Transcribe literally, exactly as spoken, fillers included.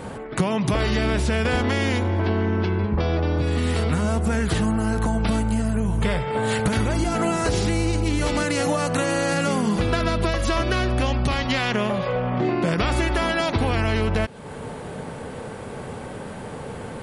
Compa, llévese de mí. Nada personal, compañero. ¿Qué? Pero ella no es así, yo me niego a creerlo. Nada personal, compañero. Pero así te lo cuero y usted...